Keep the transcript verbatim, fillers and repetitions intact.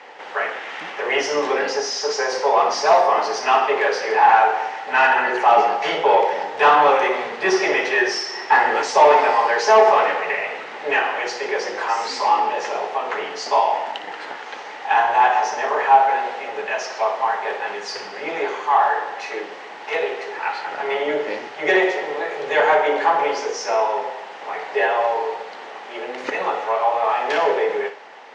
Right. The reason Luna's is successful on cell phones is not because you have nine hundred thousand people downloading disk images and installing them on their cell phone every day. No, it's because it comes on the cell phone pre-installed. And that has never happened in the desktop market, and it's really hard to get it to happen. I mean, you, you get it to, there have been companies that sell, like Dell, even in Finland, for all I know they do it.